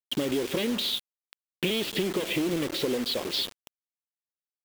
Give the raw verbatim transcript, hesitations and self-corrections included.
My dear friends, please think of human excellence also.